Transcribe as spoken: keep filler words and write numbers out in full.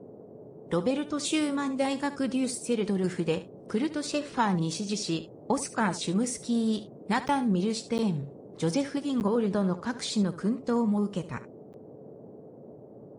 ロベルト・シューマン大学デュッセルドルフでクルト・シェッファーに師事し、オスカー・シュムスキー、ナタン・ミルシュテーン、ジョゼフ・ディンゴールドの各種の薫陶も受けた。